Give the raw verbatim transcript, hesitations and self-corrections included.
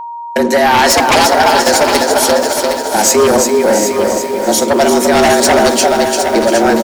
Frente a esa plaza, de esos discursos, así o así, nosotros ponemos encima de la mesa la derecha y ponemos